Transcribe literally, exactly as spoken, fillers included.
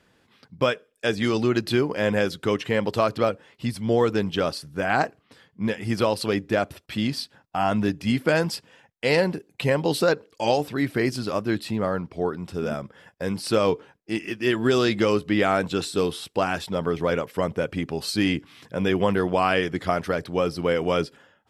But as you alluded to, and as Coach Campbell talked about, he's more than just that. He's also a depth piece on the defense. And Campbell said all three phases of their team are important to them. And so it, it really goes beyond just those splash numbers right up front that people see, and they wonder why the contract was the way it was.